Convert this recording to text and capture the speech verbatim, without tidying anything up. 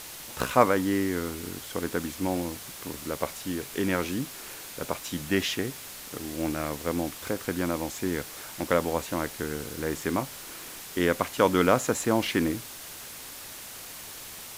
travailler euh, sur l'établissement pour la partie énergie, la partie déchets, où on a vraiment très très bien avancé en collaboration avec euh, la S M A. Et à partir de là, ça s'est enchaîné.